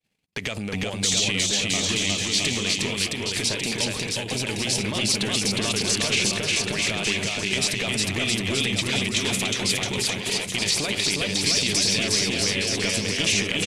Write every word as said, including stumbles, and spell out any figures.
The government, the government wants to, to, to really stimulate, stimulate, because I think over, over the recent months there has been a lot of discussion regarding is the government really willing to come into a fight with equity. It is likely that we see a scenario where the government issue